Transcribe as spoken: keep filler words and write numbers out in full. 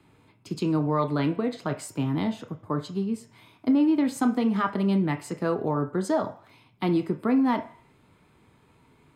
teaching a world language like Spanish or Portuguese, and maybe there's something happening in Mexico or Brazil, and you could bring that